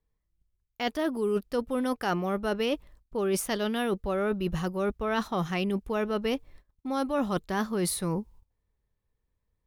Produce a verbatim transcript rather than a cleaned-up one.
এটা গুৰুত্বপূৰ্ণ কামৰ বাবে পৰিচালনাৰ ওপৰৰ বিভাগৰ পৰা সহায় নোপোৱাৰ বাবে মই বৰ হতাশ হৈছোঁ।